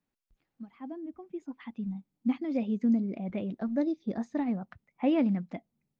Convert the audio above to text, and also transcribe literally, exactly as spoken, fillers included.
مرحبا بكم في صفحتنا. نحن جاهزون للأداء الأفضل في أسرع وقت. هيا لنبدأ.